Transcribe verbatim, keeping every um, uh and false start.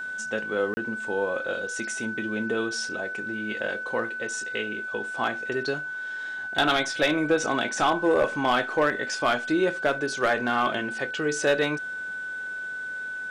that were written for sixteen bit uh, Windows, like the uh, Cork S A zero five editor. And I'm explaining this on an example of my Cork X five D. I've got this right now in factory settings.